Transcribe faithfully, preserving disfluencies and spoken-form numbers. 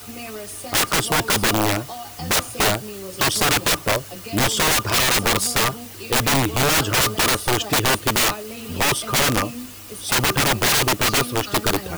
소개드리냐? ତୁଷାରପାତ ମୁଷଳଧାରାର ବର୍ଷା ଏବଂ ହିମଝଡ଼ ଦ୍ୱାରା ସୃଷ୍ଟି ହେଉଥିବା ଭୂସ୍ଖଳନ ସବୁଠାରୁ ବଡ଼ ବିପଦ ସୃଷ୍ଟି କରିଥାଏ।